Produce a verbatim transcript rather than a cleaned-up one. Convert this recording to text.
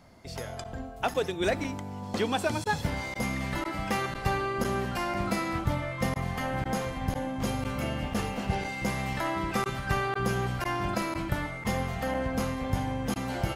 Apa tunggu lagi? Jom masak-masak.